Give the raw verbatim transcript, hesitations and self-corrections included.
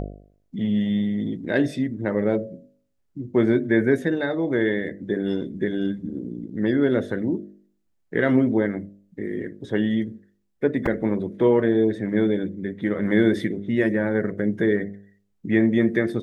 Y ahí sí, la verdad, pues de- desde ese lado de- del, del medio de la salud era muy bueno. Eh, pues ahí platicar con los doctores, en medio del, del quiro- en medio de cirugía, ya de repente bien, bien tensos